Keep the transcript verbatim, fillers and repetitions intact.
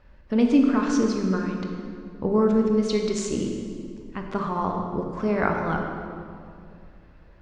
If anything crosses your mind, a word with Mister Deceit at the hall will clear all up.